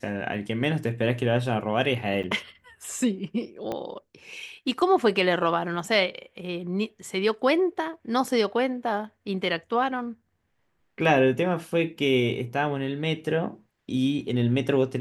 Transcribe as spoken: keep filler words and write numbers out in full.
sea, al que menos te esperás que lo vayan a robar es a él. Sí. Oh. ¿Y cómo fue que le robaron? No sé, eh, ni- ¿se dio cuenta? ¿No se dio cuenta? ¿Interactuaron? Claro, el tema fue que estábamos en el metro y en el metro vos